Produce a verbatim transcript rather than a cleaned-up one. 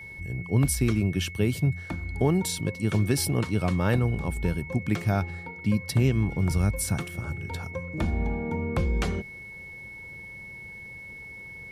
In unzähligen Gesprächen und mit ihrem Wissen und ihrer Meinung auf der Republika die Themen unserer Zeit verhandelt haben.